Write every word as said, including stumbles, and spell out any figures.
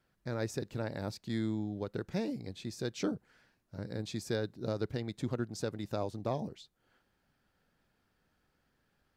And I said, can I ask you what they're paying? And she said, sure. Uh, and she said, uh, they're paying me two hundred seventy thousand dollars.